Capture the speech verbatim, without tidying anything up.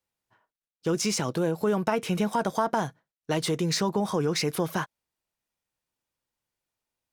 油鸡小队会用掰甜甜花的花瓣来决定收工后由谁做饭。